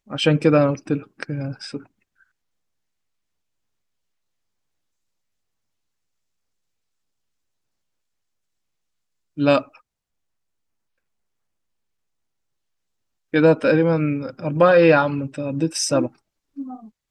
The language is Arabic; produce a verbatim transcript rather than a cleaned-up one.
عشان كده أنا قلت لك آه، س- لا. كده تقريبا أربعة. إيه يا عم، أنت عديت السبعة.